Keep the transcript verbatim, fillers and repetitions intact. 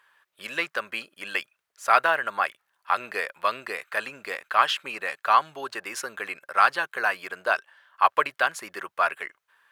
இல்லை தம்பி இல்லை. சாதாரணமாய் அங்க வங்க கலிங்க காஷ்மீர காம்போஜ தேசங்களின் ராஜாக்களாயிருந்தால் அப்படித்தான் செய்திருப்பார்கள்.